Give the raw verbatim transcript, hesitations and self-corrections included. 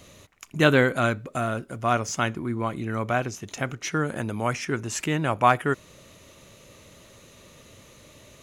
The other uh, uh, vital sign that we want you to know about is the temperature and the moisture of the skin. Now, biker,